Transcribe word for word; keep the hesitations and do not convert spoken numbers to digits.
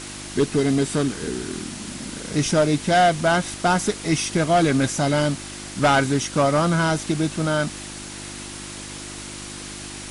به طور مثال اشاره کرد، بحث بحث اشتغال مثلا ورزشکاران هست که بتونن